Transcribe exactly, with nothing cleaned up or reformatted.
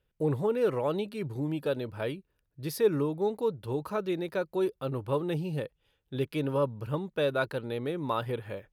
उन्होंने रॉनी की भूमिका निभाई, जिसे लोगों को धोखा देने का कोई अनुभव नहीं है लेकिन वह भ्रम पैदा करने में माहिर है।